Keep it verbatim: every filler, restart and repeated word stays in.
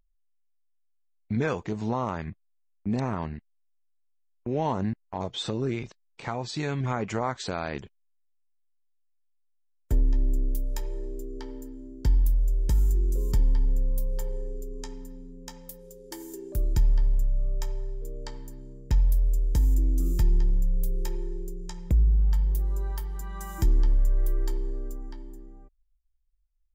Milk of lime. Noun. one. Obsolete, calcium hydroxide.